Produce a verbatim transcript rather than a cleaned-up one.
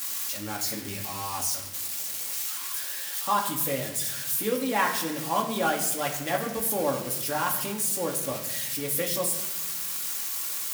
And that's going to be awesome. Hockey fans, feel the action on the ice like never before with DraftKings Sportsbook, the official